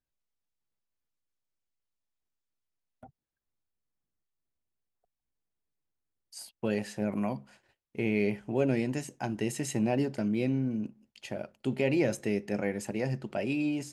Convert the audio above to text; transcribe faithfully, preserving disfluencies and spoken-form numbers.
S- Puede ser, ¿no? Eh, bueno, y antes, ante ese escenario también, cha, ¿tú qué harías? ¿Te, te regresarías de tu país?